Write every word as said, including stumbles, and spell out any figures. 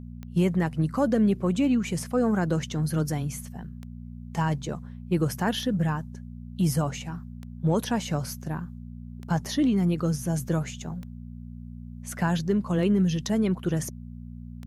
Jednak Nikodem nie podzielił się swoją radością z rodzeństwem. Tadzio, jego starszy brat i Zosia, młodsza siostra, patrzyli na niego z zazdrością. Z każdym kolejnym życzeniem, które